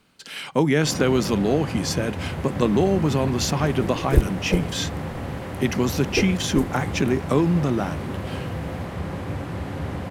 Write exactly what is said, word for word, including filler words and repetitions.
Oh yes, there was the law, he said, but the law was on the side of the Highland chiefs. It was the chiefs who actually owned the land.